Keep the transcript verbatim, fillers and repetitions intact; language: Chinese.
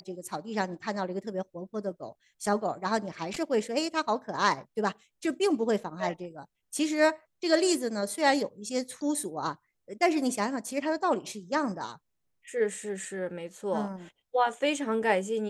这个草地上你看到了一个特别活泼的狗小狗，然后你还是会说哎它好可爱，对吧？这并不会妨害这个。其实这个例子呢虽然有一些粗俗啊，但是你想想其实它的道理是一样的。是是是，没错。嗯，哇，非常感谢你